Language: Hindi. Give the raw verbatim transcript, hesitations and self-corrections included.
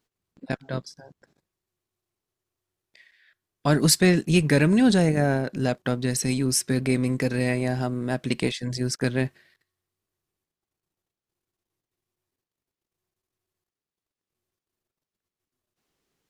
लैपटॉप साथ। और उस पे ये गर्म नहीं हो जाएगा लैपटॉप, जैसे यूज़ पे गेमिंग कर रहे हैं या हम एप्लीकेशंस यूज़ कर रहे हैं?